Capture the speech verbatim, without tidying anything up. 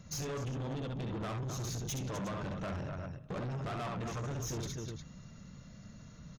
से और जो मोमिन अपने गुनाहों से सच्ची तौबा करता है तो अल्लाह ताला अपने फजल से